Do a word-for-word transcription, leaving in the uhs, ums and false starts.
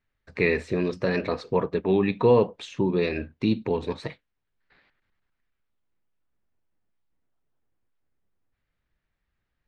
que si uno está en transporte público, suben tipos, no sé.